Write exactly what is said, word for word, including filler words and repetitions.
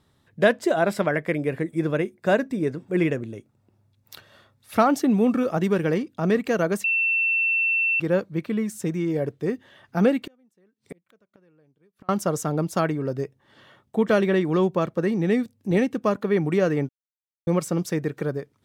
Dutch அரச வழக்கறிஞர்கள் இதுவரை கருத்து ஏதும் வெளியிடவில்லை. பிரான்சின் மூன்று அதிபர்களை அமெரிக்க ரகசிய விக்கிலீக்ஸ் செய்தியை அடுத்து அமெரிக்காவின் செயல் ஏற்கத்தக்கதில்லை என்று பிரான்ஸ் அரசாங்கம் சாடியுள்ளது. கூட்டாளிகளை உளவு பார்ப்பதை நினைவு நினைத்து பார்க்கவே முடியாது என்று விமர்சனம் செய்திருக்கிறது.